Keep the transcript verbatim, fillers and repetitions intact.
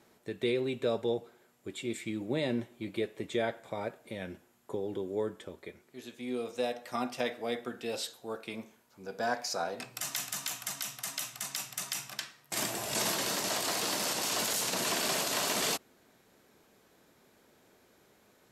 the daily double, which if you win, you get the jackpot and gold award token. Here's a view of that contact wiper disc working from the back side.